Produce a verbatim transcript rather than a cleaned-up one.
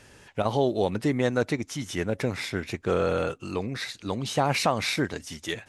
然后我们这边呢，这个季节呢，正是这个龙龙虾上市的季节。